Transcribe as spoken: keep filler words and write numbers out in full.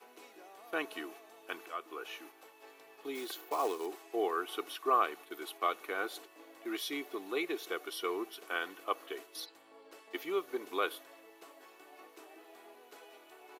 Thank you, and God bless you. Please follow or subscribe to this podcast to receive the latest episodes and updates. If you have been blessed